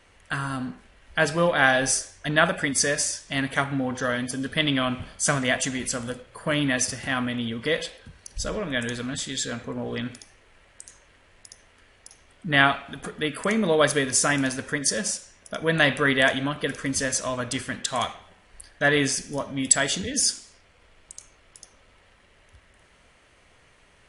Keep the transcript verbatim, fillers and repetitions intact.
um, as well as another princess and a couple more drones, and depending on some of the attributes of the queen as to how many you'll get. So what I'm going to do is I'm actually just going to put them all in. Now, the, the queen will always be the same as the princess, but when they breed out, you might get a princess of a different type. That is what mutation is.